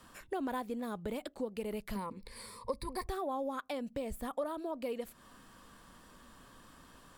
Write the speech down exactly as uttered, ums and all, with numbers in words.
no marathi na mbere kuongerereka. Utungata wao wa M-Pesa uramongereire